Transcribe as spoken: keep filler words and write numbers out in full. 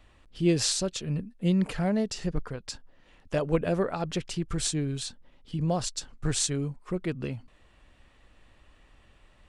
He is such an incarnate hypocrite that whatever object he pursues, he must pursue crookedly.